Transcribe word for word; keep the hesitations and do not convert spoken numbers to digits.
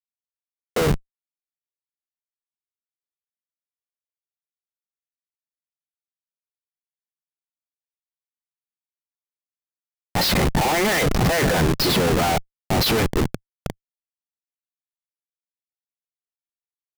確かにたわいないささやかな日常が面白い。